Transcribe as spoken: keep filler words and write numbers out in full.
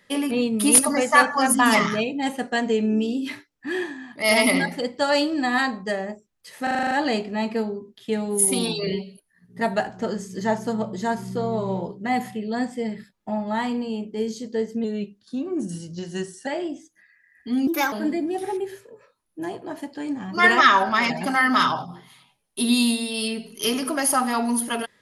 ele Menina, quis começar a cozinhar. Eu trabalhei nessa pandemia, mas não É, afetou em nada. Te falei, né, que eu, que eu sim, traba- tô- já sou, já sou, né, freelancer online desde dois mil e quinze, dezesseis. A então, pandemia para mim não, não afetou em nada, graças normal, uma a época Deus. normal. E ele começou a ver alguns programas